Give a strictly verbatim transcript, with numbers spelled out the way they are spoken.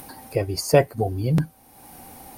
Ke vi sekvu min.